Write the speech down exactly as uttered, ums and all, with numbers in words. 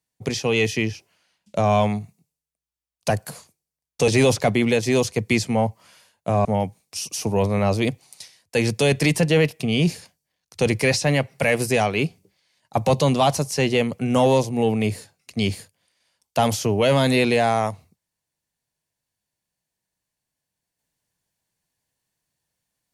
prišiel Ježiš, um, tak to je židovská Biblia, židovské písmo, um, sú rôzne názvy. Takže to je tridsaťdeväť kníh, ktoré kresťania prevziali a potom dvadsaťsedem novozmluvných kníh. Tam sú evanjelia,